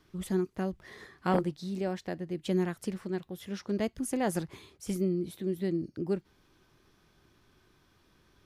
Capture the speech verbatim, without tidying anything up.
өзі анықталып алды, киіле баштады деп жаңарақ телефон арқылы сөйлескенде айттыңыз. Әлі азыр сіздің үстіңізден көріп